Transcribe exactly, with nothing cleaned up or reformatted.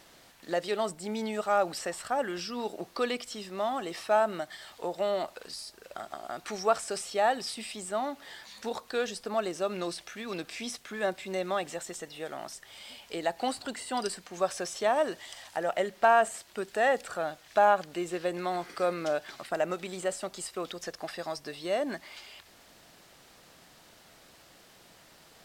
La violence diminuera ou cessera le jour où collectivement les femmes auront un pouvoir social suffisant pour que justement les hommes n'osent plus ou ne puissent plus impunément exercer cette violence. Et la construction de ce pouvoir social, alors elle passe peut-être par des événements comme euh, enfin, la mobilisation qui se fait autour de cette conférence de Vienne,